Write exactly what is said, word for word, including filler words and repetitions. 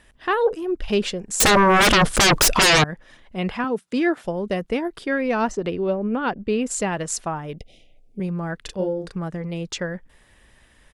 how impatient some little folks are, and how fearful that their curiosity will not be satisfied," remarked Old Mother Nature.